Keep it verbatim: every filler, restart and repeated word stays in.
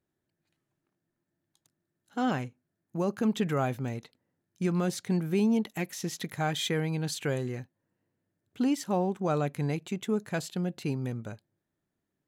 Hi, welcome to DriveMate, your most convenient access to car sharing in Australia. Please hold while I connect you to a customer team member.